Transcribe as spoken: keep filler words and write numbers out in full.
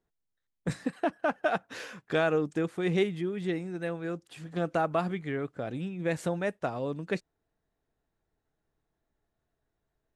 Cara, o teu foi Hey Jude ainda, né? O meu tive que cantar Barbie Girl, cara, em versão metal. Eu nunca